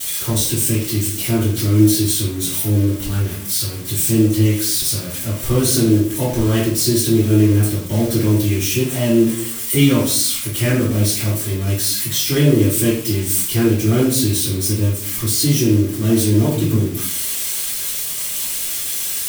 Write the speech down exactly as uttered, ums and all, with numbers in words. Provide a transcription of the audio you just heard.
cost-effective counter-drone systems on the planet. So Defendex, so a person-operated system, you don't even have to bolt it onto your ship. And E O S, a Canada-based company, makes extremely effective counter-drone systems that have precision laser and optical